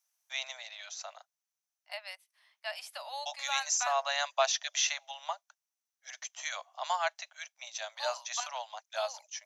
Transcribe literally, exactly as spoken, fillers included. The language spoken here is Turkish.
güveni veriyor sana. Evet. Ya işte o, o güven, güveni ben... sağlayan başka bir şey bulmak ürkütüyor. Ama artık ürkmeyeceğim. Biraz bu, cesur bak, olmak bu, lazım çünkü.